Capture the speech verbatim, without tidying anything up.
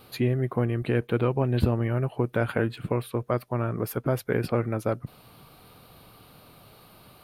توصیه می‌کنیم که ابتدا با نظامیان خود در خلیج فارس صحبت کنند و سپس به اظهار نظر بپردازند.